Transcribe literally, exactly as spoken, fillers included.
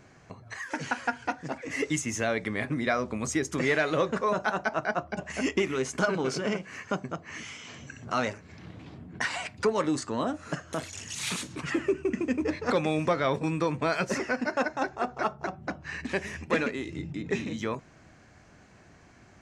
Y si sabe que me han mirado como si estuviera loco. Y lo estamos, ¿eh? A ver, ¿cómo luzco, eh? Como un vagabundo más. Bueno, ¿y, y, y yo?